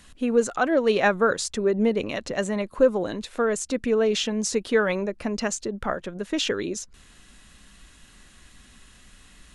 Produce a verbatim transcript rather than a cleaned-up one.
He was utterly averse to admitting it as an equivalent for a stipulation securing the contested part of the fisheries.